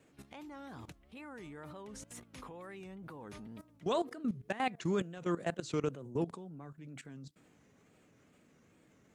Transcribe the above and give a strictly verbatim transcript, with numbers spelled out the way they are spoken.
And now, here are your hosts, Corey and Gordon. Welcome back to another episode of the Local Marketing Trends